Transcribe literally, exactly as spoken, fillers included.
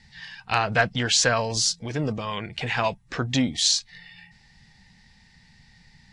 uh, that your cells within the bone can help produce.